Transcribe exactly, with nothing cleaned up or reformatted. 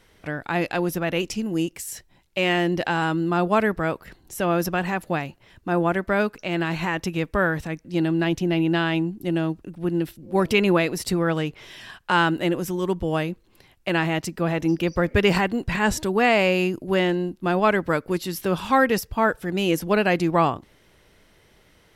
I, I was about eighteen weeks and um, my water broke. So I was about halfway. My water broke and I had to give birth. I, you know, nineteen ninety-nine, you know, wouldn't have worked anyway. It was too early. Um, and it was a little boy and I had to go ahead and give birth, but it hadn't passed away when my water broke, which is the hardest part for me is what did I do wrong?